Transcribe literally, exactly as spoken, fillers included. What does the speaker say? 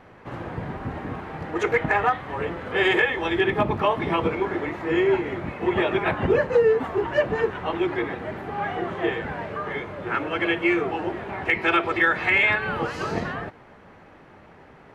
Would you pick that up for him? Hey, hey, want to get a cup of coffee? How about a movie? What do you say? Oh yeah, look at that. I'm looking at it. Oh yeah. Good. I'm looking at you. Pick that up with your hands.